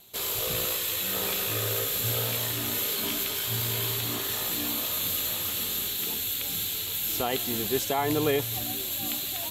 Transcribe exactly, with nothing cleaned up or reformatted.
Psych, these are just starting to lift.